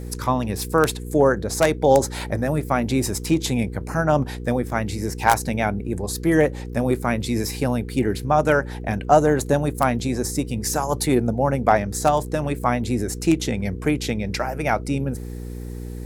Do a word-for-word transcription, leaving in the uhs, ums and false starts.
calling his first four disciples, and then we find Jesus teaching in Capernaum, then we find Jesus casting out an evil spirit, then we find Jesus healing Peter's mother and others, then we find Jesus seeking solitude in the morning by himself, then we find Jesus teaching and preaching and driving out demons.